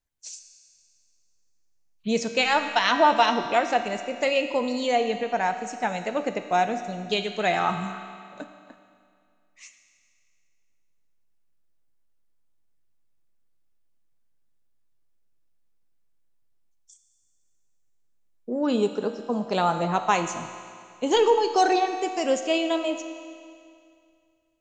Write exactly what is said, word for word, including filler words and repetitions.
Y eso queda abajo, abajo, claro, o sea, tienes que irte bien comida y bien preparada físicamente porque te puede dar hasta un yello por ahí abajo. Uy, yo creo que como que la bandeja paisa. Es algo muy corriente, pero es que hay una mezcla.